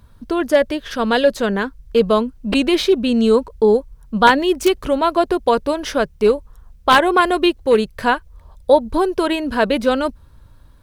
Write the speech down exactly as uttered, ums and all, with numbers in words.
আন্তর্জাতিক সমালোচনা এবং বিদেশী বিনিয়োগ ও বাণিজ্যে ক্রমাগত পতন সত্ত্বেও পারমাণবিক পরীক্ষা অভ্যন্তরীণভাবে জনপ্রিয়।